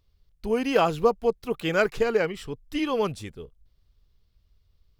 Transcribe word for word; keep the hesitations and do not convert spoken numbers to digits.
তৈরি আসবাবপত্র কেনার খেয়ালে আমি সত্যিই রোমাঞ্চিত।